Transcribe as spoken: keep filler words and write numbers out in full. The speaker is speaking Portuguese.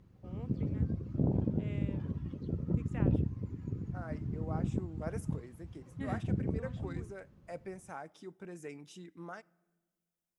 encontrem, né? É, o que, que você acha? Ai, eu acho várias coisas aqui. Eu acho que a Eu primeira acho muito. coisa é pensar que o presente mais